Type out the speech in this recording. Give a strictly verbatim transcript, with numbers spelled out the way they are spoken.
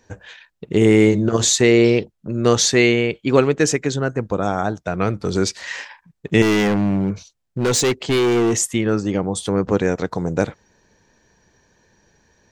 Eh, no sé, no sé, igualmente sé que es una temporada alta, ¿no? Entonces, em, no sé qué destinos, digamos, tú me podrías recomendar.